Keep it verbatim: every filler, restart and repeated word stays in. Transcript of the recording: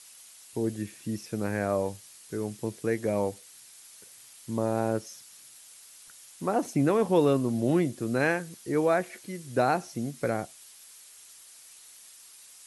Pô, difícil na real. Pegou um ponto legal. Mas. Mas assim, não enrolando muito, né? Eu acho que dá sim pra